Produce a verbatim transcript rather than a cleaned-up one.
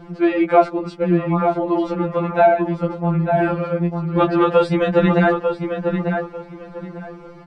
Twee K seconden spelen, maar vonden onze mentaliteit, is dat gewoon niet. Wat, wat was die mentaliteit, wat was die mentaliteit, wat was die mentaliteit.